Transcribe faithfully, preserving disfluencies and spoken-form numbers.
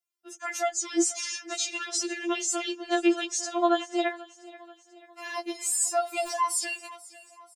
With contracts but you can also go to my site and there'll be links to all that there. That is so fantastic.